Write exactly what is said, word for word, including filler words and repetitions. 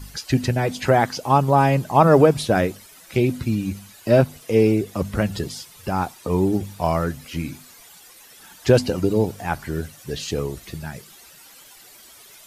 to tonight's tracks online on our website, k p f a apprentice dot org. Just a little after the show tonight.